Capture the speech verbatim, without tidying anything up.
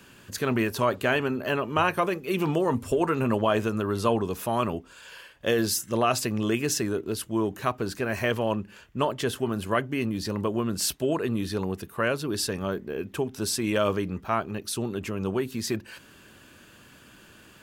It's going to be a tight game. And, and Mark, I think even more important in a way than the result of the final is the lasting legacy that this World Cup is going to have on not just women's rugby in New Zealand, but women's sport in New Zealand with the crowds that we're seeing. I talked to the C E O of Eden Park, Nick Saunter, during the week. He said